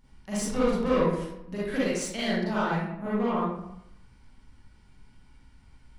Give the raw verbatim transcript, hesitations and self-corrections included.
I suppose both the critics and I are wrong.